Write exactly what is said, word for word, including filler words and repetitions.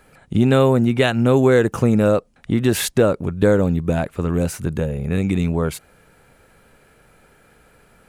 you know, and you got nowhere to clean up, you're just stuck with dirt on your back for the rest of the day, and it didn't get any worse.